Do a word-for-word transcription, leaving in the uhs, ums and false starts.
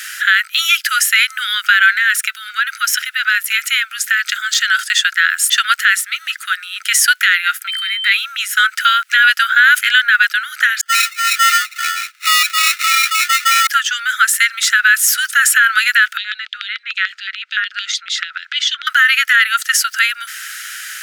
این یک توسعه نوآورانه است که به عنوان پاسخی به وضعیت امروز در جهان شناخته شده است. شما تصمیم می‌کنید که سود دریافت می‌کنید و این میزان تا نود و هفت الی نود و نه درصد تا جمعه حاصل می شود. سود و سرمایه در پایان دوره نگهداری برداشت می شود. به شما برای دریافت سودهای مف...